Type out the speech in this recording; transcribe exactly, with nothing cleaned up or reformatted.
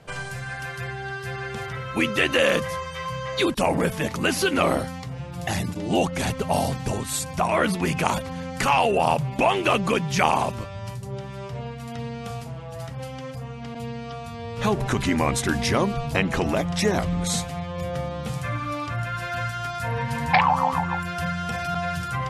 We did it! You terrific listener! And look at all those stars we got! Cowabunga, good job! Help Cookie Monster jump and collect gems.